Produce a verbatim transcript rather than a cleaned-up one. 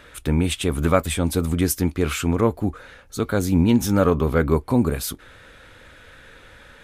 w tym mieście w dwa tysiące dwudziestym pierwszym roku z okazji Międzynarodowego Kongresu.